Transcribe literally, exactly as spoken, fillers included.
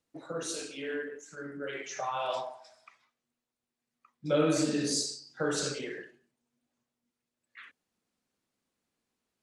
persevered through great trial. Moses persevered.